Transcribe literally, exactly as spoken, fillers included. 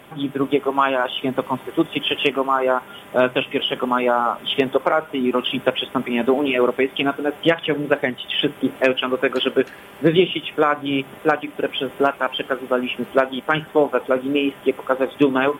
i drugiego maja święto Konstytucji, trzeciego maja, też pierwszego maja święto pracy i rocznica przystąpienia do Unii Europejskiej. Natomiast ja chciałbym zachęcić wszystkich Elczan do tego, żeby wywiesić flagi, flagi, które przez lata przekazywaliśmy, flagi państwowe, flagi miejskie, pokazać dumę